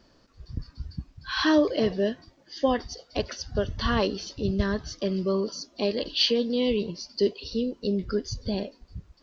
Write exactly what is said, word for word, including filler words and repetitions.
However, Ford's expertise in nuts and bolts electioneering stood him in good stead.